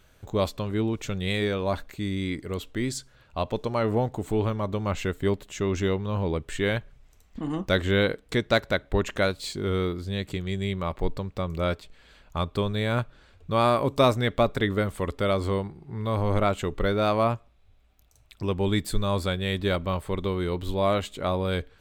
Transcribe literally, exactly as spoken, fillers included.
Aston Villa, čo nie je ľahký rozpis, ale potom aj vonku Fulham a doma Sheffield, čo už je o mnoho lepšie. Uh-huh. Takže keď tak, tak počkať e, s niekým iným a potom tam dať Antonia. No a otázne je Patrick Bamford, teraz ho mnoho hráčov predáva, lebo Leedsu naozaj nejde a Bamfordovi obzvlášť, ale